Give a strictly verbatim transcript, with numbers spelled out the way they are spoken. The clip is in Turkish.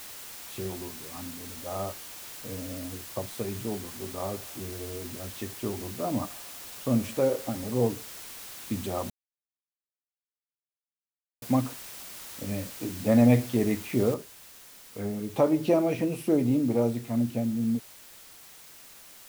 şey olurdu. Hani böyle daha e, kapsayıcı olurdu, daha e, gerçekçi olurdu ama sonuçta hani rol icabı yapmak, e, denemek gerekiyor. E, tabii ki ama şunu söyleyeyim, birazcık hani kendimi